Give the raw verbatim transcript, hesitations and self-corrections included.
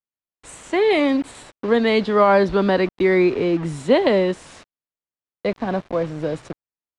since Rene Girard's mimetic theory exists, it kind of forces us to